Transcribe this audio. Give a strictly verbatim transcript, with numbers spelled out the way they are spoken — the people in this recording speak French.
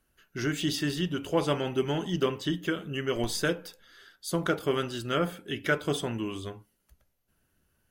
Je fis saisie de trois amendements identiques, numéros sept, cent quatre-vingt-dix-neuf et quatre cent douze.